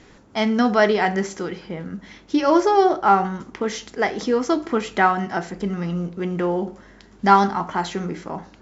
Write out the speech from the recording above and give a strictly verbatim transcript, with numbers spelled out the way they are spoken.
and nobody understood him. He also um pushed like he also pushed down a freaking win window down our classroom before